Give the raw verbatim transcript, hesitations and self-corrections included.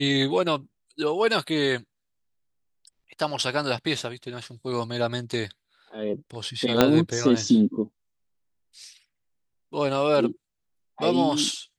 Y bueno, lo bueno es que estamos sacando las piezas, ¿viste? No es un juego meramente A ver, posicional de peón c peones. cinco. Bueno, a ver, Ahí, vamos.